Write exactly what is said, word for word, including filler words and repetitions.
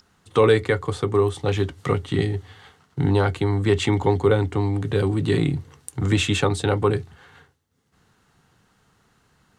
tolik, jako se budou snažit proti nějakým větším konkurentům, kde uvidějí vyšší šanci na body.